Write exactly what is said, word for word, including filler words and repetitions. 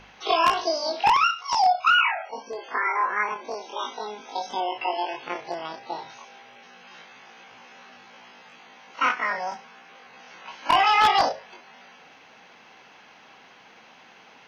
If you follow all of these lessons, it should look a little something like this. Tap on me. Wait, wait, wait, wait!